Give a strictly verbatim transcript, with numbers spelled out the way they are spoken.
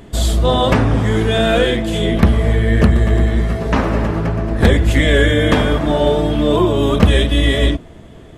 Aslan yüreğini Hekimoğlu dedin.